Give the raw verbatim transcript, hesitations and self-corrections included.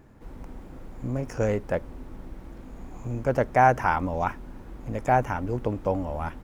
ไม่เคยแต่มันก็จะกล้าถามเหรอวะมันจะกล้าถามลูกตรงๆเหรอวะ